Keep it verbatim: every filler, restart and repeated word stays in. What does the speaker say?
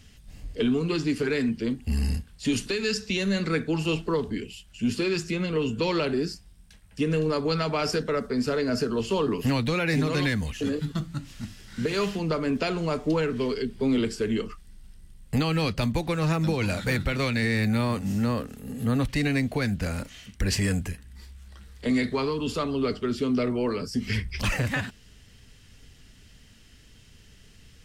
El mundo es diferente. Si ustedes tienen recursos propios, si ustedes tienen los dólares, tienen una buena base para pensar en hacerlo solos. No, dólares si no, no tenemos. Veo fundamental un acuerdo con el exterior. No, no, tampoco nos dan bola. Eh, perdón, eh, no, no, no nos tienen en cuenta, presidente. En Ecuador usamos la expresión dar bola, así que...